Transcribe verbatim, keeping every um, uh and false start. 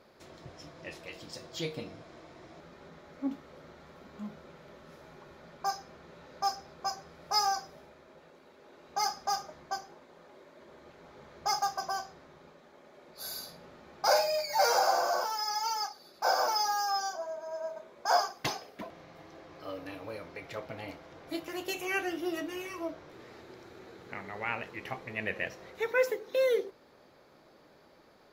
That's because she's a chicken. Big chopping hand. You gotta get out of here now. I don't know why I let you talk me into this. It wasn't me.